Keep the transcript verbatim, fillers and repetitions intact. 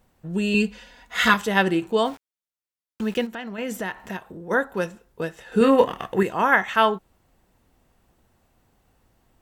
we have to have it equal. We can find ways that, that work with, with who we are, how